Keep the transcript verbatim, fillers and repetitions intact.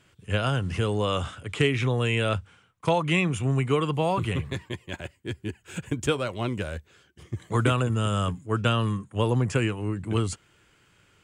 Yeah, and he'll uh, occasionally uh, call games when we go to the ball game. Yeah, until that one guy. We're down in. Uh, we're down. Well, let me tell you, it was